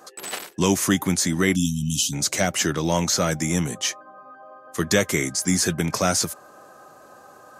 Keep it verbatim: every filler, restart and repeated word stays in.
Low-frequency radio emissions captured alongside the image. For decades, these had been classified